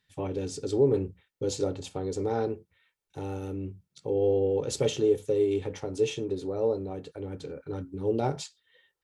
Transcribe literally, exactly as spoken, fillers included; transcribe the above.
as, as a woman versus identifying as a man, um, or especially if they had transitioned as well, and I'd, and I'd, and I'd known that.